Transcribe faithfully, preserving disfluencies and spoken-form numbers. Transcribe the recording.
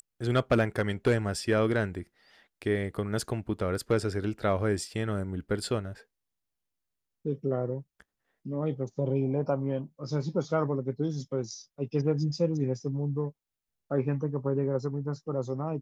Es un apalancamiento demasiado grande que con unas computadoras puedes hacer el trabajo de cien o de mil personas. Sí, claro. No, y pues terrible también. O sea, sí, pues claro, por lo que tú dices, pues hay que ser sinceros y en este mundo hay gente que puede llegar a ser muy descorazonada y